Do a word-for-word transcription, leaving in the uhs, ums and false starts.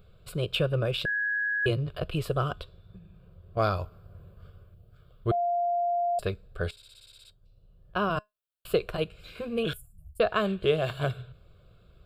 nature of emotion in a piece of art. Wow. We person. Ah, sick. Like who needs to? And yeah.